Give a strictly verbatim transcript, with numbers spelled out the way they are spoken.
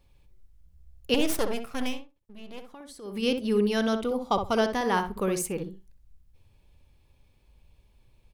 এই ছবিখনে বিদেশৰ ছোভিয়েট ইউনিয়নতো সফলতা লাভ কৰিছিল।